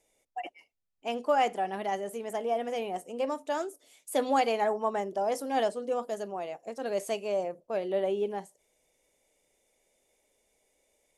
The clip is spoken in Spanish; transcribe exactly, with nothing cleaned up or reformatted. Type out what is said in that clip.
En Juego de Tronos, gracias. Sí, me salía, no me salía en inglés. En Game of Thrones se muere en algún momento. Es uno de los últimos que se muere. Esto es lo que sé que pues, lo leí en las...